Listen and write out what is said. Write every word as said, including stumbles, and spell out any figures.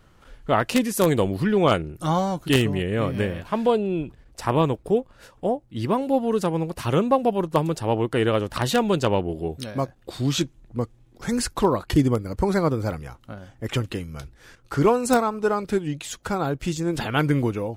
그 아케이드성이 너무 훌륭한 아, 게임이에요. 네. 네. 한번 잡아놓고 어? 이 방법으로 잡아놓고 다른 방법으로도 한번 잡아볼까 이래가지고 다시 한번 잡아보고 네. 막 구식 막 횡스크롤 아케이드만 내가 평생 하던 사람이야. 네. 액션 게임만. 그런 사람들한테도 익숙한 알피지는 잘 만든 거죠.